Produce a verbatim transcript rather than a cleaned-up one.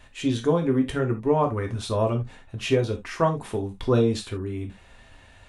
She's going to return to Broadway this autumn, and she has a trunk full of plays to read.